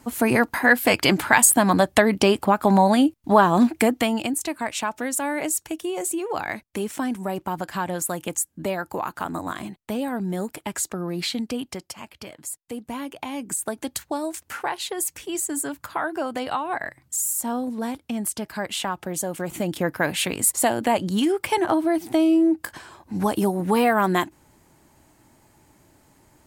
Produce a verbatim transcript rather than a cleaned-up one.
For your perfect impress them on the third date guacamole? Well, good thing Instacart shoppers are as picky as you are. They find ripe avocados like it's their guac on the line. They are milk expiration date detectives. They bag eggs like the twelve precious pieces of cargo they are. So let Instacart shoppers overthink your groceries so that you can overthink what you'll wear on that